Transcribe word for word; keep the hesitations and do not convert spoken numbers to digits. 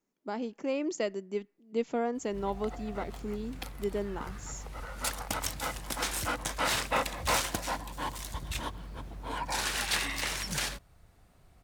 but he claims that the di difference and novelty rightfully didn't last.